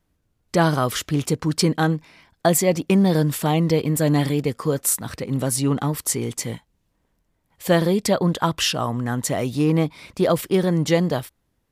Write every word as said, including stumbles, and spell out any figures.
Darauf spielte Putin an, als er die inneren Feinde in seiner Rede kurz nach der Invasion aufzählte. Verräter und Abschaum nannte er jene, die auf ihren Gender